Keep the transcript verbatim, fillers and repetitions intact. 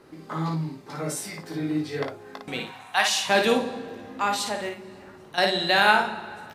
am parasit religia. Me. Ashhadu. Ashhadu. Allah.